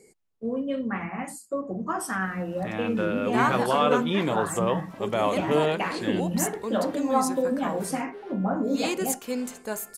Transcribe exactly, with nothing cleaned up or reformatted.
Ui, nhưng mà tôi cũng có xài and uh, we had a lot of emails though about hooks and jedes Kind das